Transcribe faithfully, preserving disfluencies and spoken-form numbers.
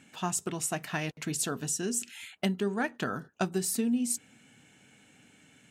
Hospital Psychiatry Services and director of the SUNY